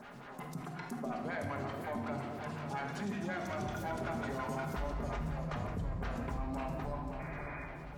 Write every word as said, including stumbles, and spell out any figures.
Bàbá ẹ̀ motherfucker, àǹtí ìyá ẹ̀ motherfucker, ìyá motherfucker.